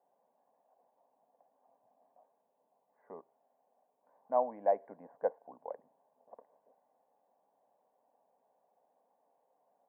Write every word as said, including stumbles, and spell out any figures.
So now we like to discuss pool boiling.